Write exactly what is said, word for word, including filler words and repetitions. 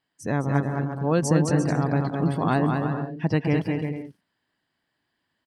Er hat in Callcentern gearbeitet und vor allem hat er Geld verdient.